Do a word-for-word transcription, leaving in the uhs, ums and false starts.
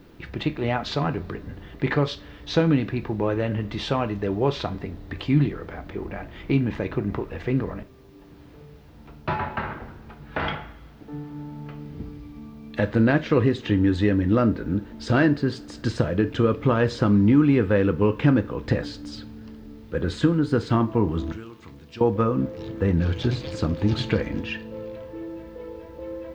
particularly outside of Britain, because so many people by then had decided there was something peculiar about Pildown, even if they couldn't put their finger on it. At the Natural History Museum in London, scientists decided to apply some newly available chemical tests. But as soon as the sample was drilled from the jawbone, they noticed something strange.